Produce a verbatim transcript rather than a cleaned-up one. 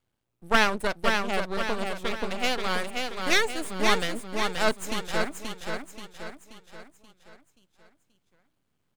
rounds up that have we're pulling straight from the headlines. There's this woman, woman, a teacher, teacher, teacher, teacher, teacher.